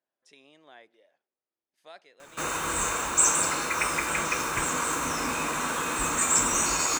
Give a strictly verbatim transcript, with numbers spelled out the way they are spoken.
Teen, like, yeah. Fuck it, let me...